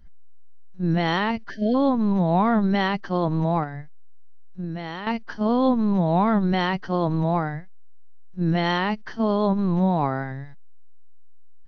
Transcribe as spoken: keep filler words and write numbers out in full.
Macklemore, Macklemore, Macklemore, Macklemore, Macklemore.